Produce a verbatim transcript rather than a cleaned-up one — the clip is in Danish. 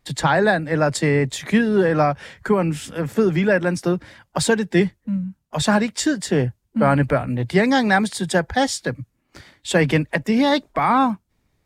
til Thailand, eller til Tyrkiet, eller køber en fed villa et eller andet sted. Og så er det det. Mm. Og så har de ikke tid til børnebørnene. De har ikke engang nærmest tid til at passe dem. Så igen, at det her ikke bare